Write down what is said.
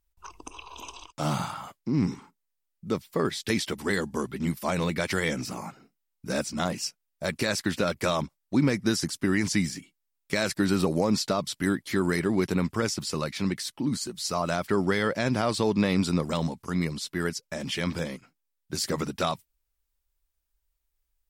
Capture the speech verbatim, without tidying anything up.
Ah, mmm. The first taste of rare bourbon you finally got your hands on. That's nice. At Caskers dot com, we make this experience easy. Caskers is a one-stop spirit curator with an impressive selection of exclusive, sought-after, rare, and household names in the realm of premium spirits and champagne. Discover the top